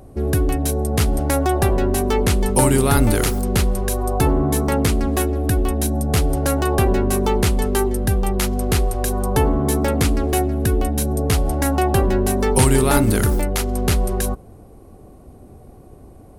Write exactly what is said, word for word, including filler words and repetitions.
Audiolandr. Audiolandr.